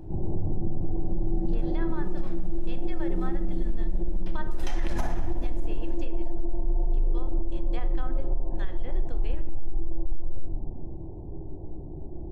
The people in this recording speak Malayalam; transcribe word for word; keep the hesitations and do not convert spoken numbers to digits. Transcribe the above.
എല്ലാ മാസവും എന്റെ വരുമാനത്തിൽ നിന്ന് പത്ത് ശതമാനം ഞാൻ സേവ് ചെയ്തിരുന്നു. ഇപ്പോ എന്റെ അക്കൗണ്ടിൽ നല്ലൊരു തുകയുണ്ട്.